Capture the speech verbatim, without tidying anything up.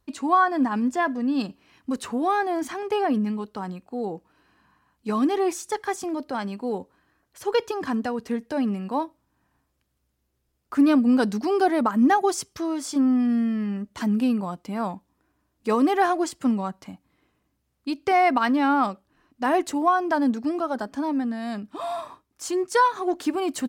좋아하는 남자분이 뭐 좋아하는 상대가 있는 것도 아니고 연애를 시작하신 것도 아니고 소개팅 간다고 들떠있는 거? 그냥 뭔가 누군가를 만나고 싶으신 단계인 것 같아요. 연애를 하고 싶은 것 같아. 이때 만약 날 좋아한다는 누군가가 나타나면은 허, 진짜? 하고 기분이 좋,